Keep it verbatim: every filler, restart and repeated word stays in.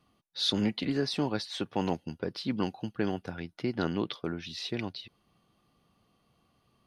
Son utilisation reste cependant compatible en complémentarité d'un autre logiciel antivirus.